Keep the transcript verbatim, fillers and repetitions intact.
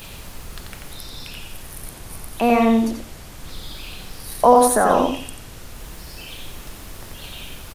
And also,